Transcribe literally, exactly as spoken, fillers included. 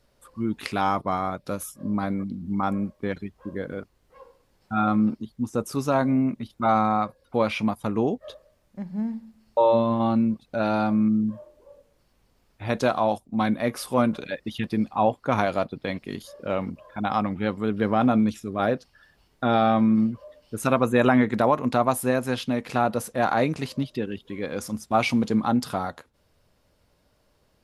früh klar war, dass mein Mann der Richtige ist. Ähm, ich muss dazu sagen, ich war vorher schon mal verlobt Mhm. und ähm, hätte auch mein Ex-Freund, äh, ich hätte ihn auch geheiratet, denke ich. Ähm, keine Ahnung, wir, wir wir waren dann nicht so weit. Ähm, Das hat aber sehr lange gedauert und da war es sehr, sehr schnell klar, dass er eigentlich nicht der Richtige ist. Und zwar schon mit dem Antrag.